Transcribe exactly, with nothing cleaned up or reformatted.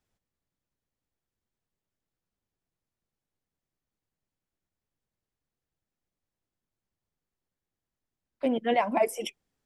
跟你的两块气球。